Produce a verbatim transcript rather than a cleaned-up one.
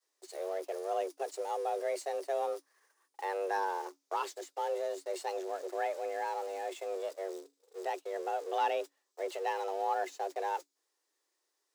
See where you can really put some elbow grease into them. And uh, Rasta sponges, these things work great when you're out on the ocean. Get your deck of your boat bloody, reach it down in the water, soak it up.